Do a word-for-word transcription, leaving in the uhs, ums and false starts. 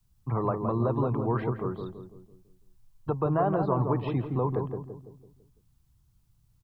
They're like malevolent worshippers. The bananas on which she floated,